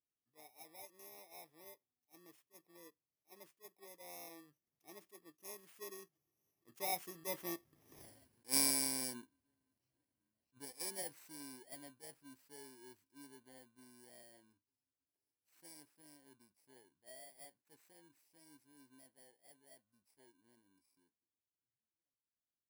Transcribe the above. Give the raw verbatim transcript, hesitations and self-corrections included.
But uh, right now, I think I'm gonna stick with I'm gonna stick with um I'm gonna stick with Kansas City. It's actually different. And the N F C, I'm gonna definitely say is either gonna be um San Fran or Detroit. But I, I, for some strange reason, I got I got Detroit winning this shit.